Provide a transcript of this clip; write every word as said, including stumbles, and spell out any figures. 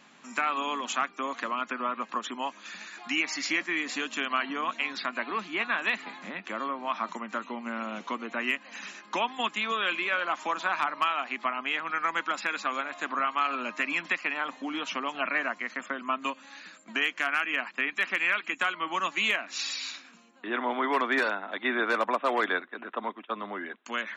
los actos que van a tener los próximos diecisiete y dieciocho de mayo en Santa Cruz y en Adeje, ¿eh? que ahora lo vamos a comentar con, uh, con detalle, con motivo del Día de las Fuerzas Armadas. Y para mí es un enorme placer saludar en este programa al Teniente General Julio Solón Herrera, que es jefe del mando de Canarias. Teniente General, ¿qué tal? Muy buenos días. Guillermo, muy buenos días, aquí desde la Plaza Boiler, que te estamos escuchando muy bien. Pues